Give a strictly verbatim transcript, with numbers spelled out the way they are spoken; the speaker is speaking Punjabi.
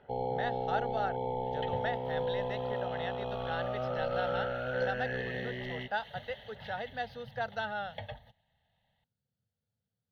ਮੈਂ ਹਰ ਵਾਰ ਜਦੋਂ ਮੈਂ ਹੈਮਲੇ ਦੇ ਖਿਡੌਣਿਆਂ ਦੀ ਦੁਕਾਨ ਵਿੱਚ ਜਾਂਦਾ ਹਾਂ ਤਾਂ ਮੈਂ ਖੁਦ ਨੂੰ ਛੋਟਾ ਅਤੇ ਉਤਸ਼ਾਹਿਤ ਮਹਿਸੂਸ ਕਰਦਾ ਹਾਂ।